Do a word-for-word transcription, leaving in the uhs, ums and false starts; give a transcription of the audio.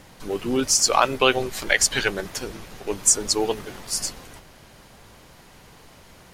Moduls zur Anbringung von Experimenten und Sensoren genutzt.